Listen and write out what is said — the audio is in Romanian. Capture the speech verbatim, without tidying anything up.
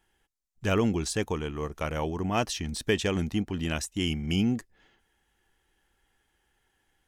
De-a lungul secolelor care au urmat și în special în timpul dinastiei Ming,